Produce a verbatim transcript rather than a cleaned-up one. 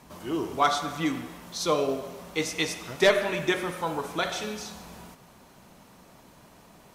View. Watch the View. So it's it's okay. definitely different from Reflections.